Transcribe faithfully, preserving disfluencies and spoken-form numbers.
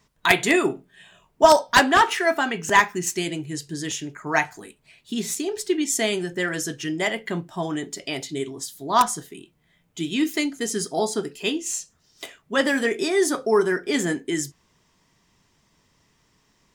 I do. Well, I'm not sure if I'm exactly stating his position correctly. He seems to be saying that there is a genetic component to antinatalist philosophy. Do you think this is also the case? Whether there is or there isn't is